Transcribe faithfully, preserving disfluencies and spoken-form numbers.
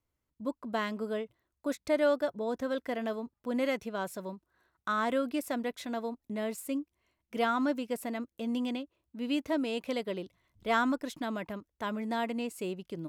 Book ബാങ്കുകൾ കുഷ്ഠരോഗ ബോധവൽക്കരണവും പുനരധിവാസവും, ആരോഗ്യ സംരക്ഷണവും നഴ്സിംഗ്, ഗ്രാമവികസനം എന്നിങ്ങനെ വിവിധ മേഖലകളിൽ രാമകൃഷ്ണ മഠം തമിഴ്നാടിനെ സേവിക്കുന്നു.